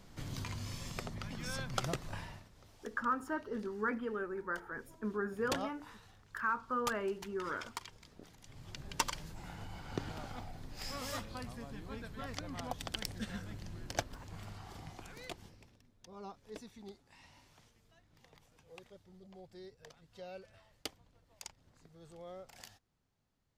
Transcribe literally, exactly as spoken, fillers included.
The concept is regularly referenced in Brazilian capoeira. Voilà, et c'est fini. On est prêt pour le mode montée avec les cales, si besoin.